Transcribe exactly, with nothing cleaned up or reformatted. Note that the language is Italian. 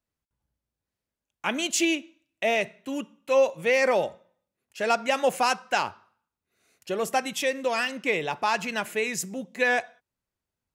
Amici, è tutto vero. Ce l'abbiamo fatta. Ce lo sta dicendo anche la pagina Facebook